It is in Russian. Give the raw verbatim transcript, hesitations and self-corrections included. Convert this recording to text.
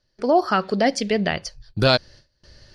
Плохо, а куда тебе дать? Да.